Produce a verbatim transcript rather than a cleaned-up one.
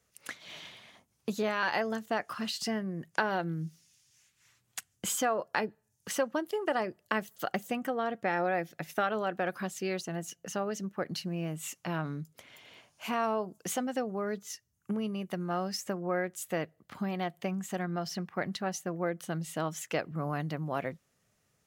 Yeah, I love that question. Um, so I, so one thing that I I've I think a lot about, I've I've thought a lot about across the years, and it's it's always important to me is um, how some of the words we need the most, the words that point at things that are most important to us, the words themselves get ruined and watered